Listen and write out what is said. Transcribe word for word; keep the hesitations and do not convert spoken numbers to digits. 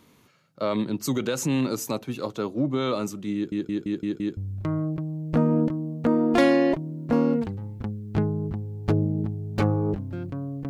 Ähm, im Zuge dessen ist natürlich auch der Rubel, also die, die, die, die, die